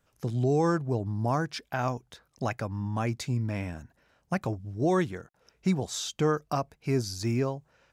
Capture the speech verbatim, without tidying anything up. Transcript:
The Lord will march out like a mighty man, like a warrior. He will stir up his zeal.